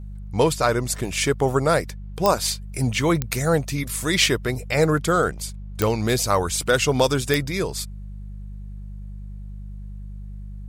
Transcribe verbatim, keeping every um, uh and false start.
Most items can ship overnight. Plus, enjoy guaranteed free shipping and returns. Don't miss our special Mother's Day deals.